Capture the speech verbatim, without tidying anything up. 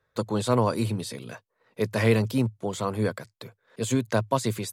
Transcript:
kuin sanoa ihmisille, että heidän kimppuunsa on hyökätty, ja syyttää pasifista